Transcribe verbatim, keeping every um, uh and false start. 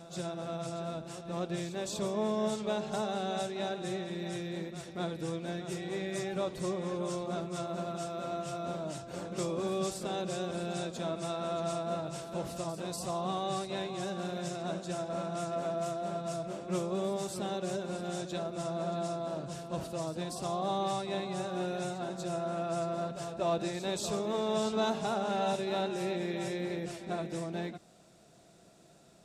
دادینشون به هر یلی مردونگی را تو عمل رو سر جمل افتاده سایه عجل رو سر جمل افتاده سایه عجل دادینشون به هر یلی مردونگی